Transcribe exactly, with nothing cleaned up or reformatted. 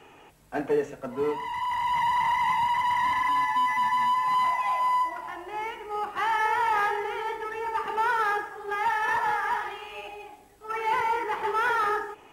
أنت يا سي قدوس.